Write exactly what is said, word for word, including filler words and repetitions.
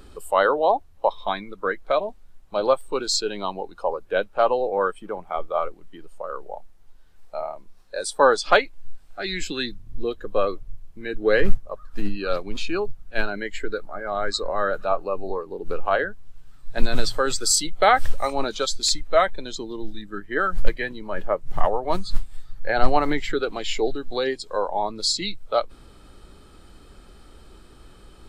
the firewall behind the brake pedal. My left foot is sitting on what we call a dead pedal, or if you don't have that, it would be the firewall. Um, as far as height, I usually look about midway up the uh, windshield, and I make sure that my eyes are at that level or a little bit higher. And then as far as the seat back, I want to adjust the seat back, and there's a little lever here. Again, you might have power ones. And I want to make sure that my shoulder blades are on the seat. That